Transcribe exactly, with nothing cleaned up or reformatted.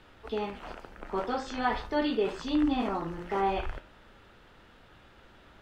今年は一人で新年を迎え